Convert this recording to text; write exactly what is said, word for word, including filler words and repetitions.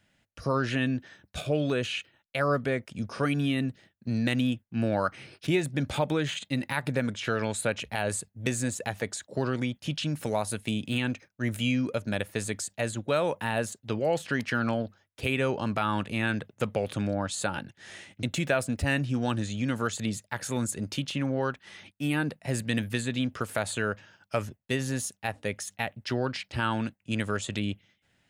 Persian, Polish, Arabic, Ukrainian, many more. He has been published in academic journals such as Business Ethics Quarterly, Teaching Philosophy, and Review of Metaphysics, as well as the Wall Street Journal, Cato Unbound, and the Baltimore Sun. In two thousand ten, he won his university's Excellence in Teaching Award and has been a visiting professor of business ethics at Georgetown University